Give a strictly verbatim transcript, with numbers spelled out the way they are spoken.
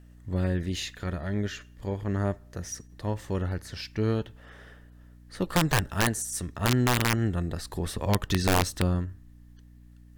weil, wie ich gerade angesprochen habe, das Dorf wurde halt zerstört. So kommt dann eins zum anderen, dann das große Ork-Desaster.